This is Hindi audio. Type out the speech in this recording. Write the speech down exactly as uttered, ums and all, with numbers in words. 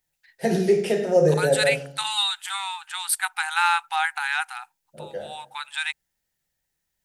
लिखित वो देता है कॉन्जरिंग बस। तो जो जो उसका पहला पार्ट आया था, तो ओके। वो कॉन्जरिंग